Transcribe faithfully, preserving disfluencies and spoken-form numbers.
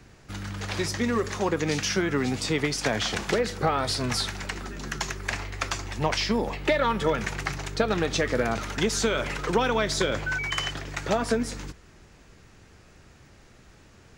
There's been a report of an intruder in the T V station. Where's Parsons? Not sure. Get on to him. Tell them to check it out. Yes, sir. Right away, sir. Parsons?